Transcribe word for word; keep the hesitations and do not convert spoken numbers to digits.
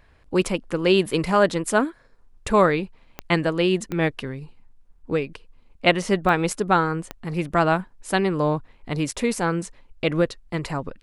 We take the Leeds Intelligencer, Tory, and the Leeds Mercury, Whig, edited by Mister Barnes and his brother, son-in-law, and his two sons, Edward and Talbot.